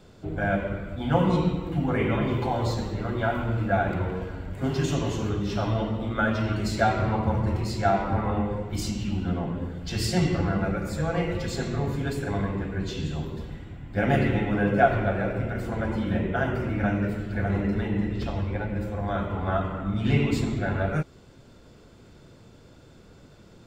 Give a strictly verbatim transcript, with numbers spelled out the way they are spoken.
Eh, in ogni tour, in ogni concept, in ogni album di Dario non ci sono solo, diciamo, immagini che si aprono, porte che si aprono e si chiudono, c'è sempre una narrazione e c'è sempre un filo estremamente preciso. Per me, che vengo dal teatro, dalle arti performative, anche di grande, prevalentemente diciamo di grande formato, ma mi leggo sempre alla narrazione.